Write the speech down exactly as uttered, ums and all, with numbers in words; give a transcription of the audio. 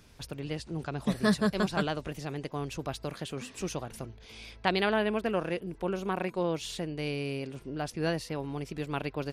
pastoriles, nunca mejor dicho. Hemos hablado precisamente con su pastor Jesús Suso Garzón. También hablaremos de los re- pueblos más ricos, de los, las ciudades o municipios más ricos de